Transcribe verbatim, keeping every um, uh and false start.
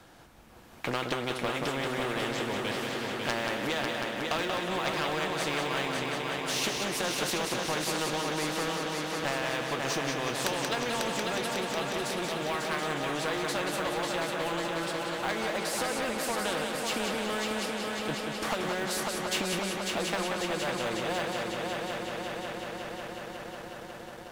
We're not doing it right, don't we? We're answering a bit. Yeah, I love them. I can't wait to see them. I'm shitting myself to see what the prices are going to be for them. Uh, but they should be good. So let me know what you guys think of this week's Warhammer news. Are you excited for the O C S Born news? Are you excited for the Chibi Marines? The Primers? Chibi? I can't wait to get that guy. Yeah.